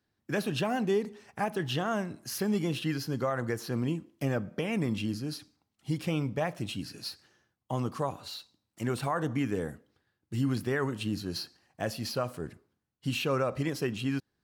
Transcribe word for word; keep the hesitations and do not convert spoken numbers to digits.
That's what John did. After John sinned against Jesus in the Garden of Gethsemane and abandoned Jesus, he came back to Jesus on the cross. And it was hard to be there, but he was there with Jesus as he suffered. He showed up. He didn't say, Jesus,